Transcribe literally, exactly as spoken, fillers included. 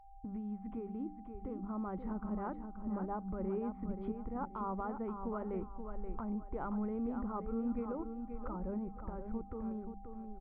वीज गेली तेव्हा माझ्या घरात मला बरेच विचित्र आवाज ऐकू आले आणि त्यामुळे मी घाबरून गेलो, कारण एकटाच होतो मी.